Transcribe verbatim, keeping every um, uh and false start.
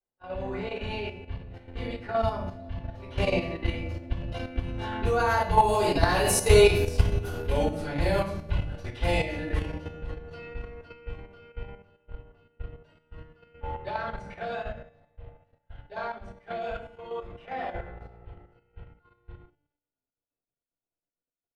Oh, hey, hey, here he comes, the candidate. Blue-eyed boy, United States. Vote for him, the candidate. Diamonds cut, diamonds cut for the carrot.